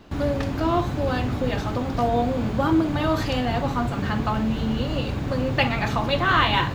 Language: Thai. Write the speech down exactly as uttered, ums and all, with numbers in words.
มึงก็ควรคุยกับเขาตรงๆว่ามึงไม่โอเคแล้วกับความสัมพันธ์ตอนนี้มึงแต่งงานกับเขาไม่ได้อ่ะ